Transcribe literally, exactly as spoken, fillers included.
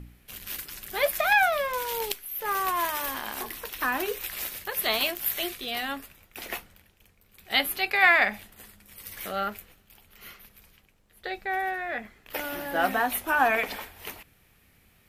What's that? Uh, hi. That's nice. Thank you. A sticker. Cool. Sticker. Uh, the best part.